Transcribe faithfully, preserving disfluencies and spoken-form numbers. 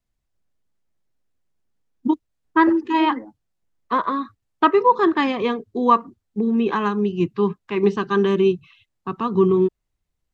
Bukan kayak, ah, ah. Tapi bukan kayak yang uap bumi alami gitu. Kayak misalkan dari apa gunung